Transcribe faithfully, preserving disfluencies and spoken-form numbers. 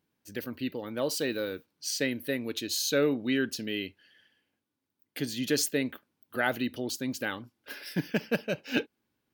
to different people, and they'll say the same thing, which is so weird to me because you just think gravity pulls things down.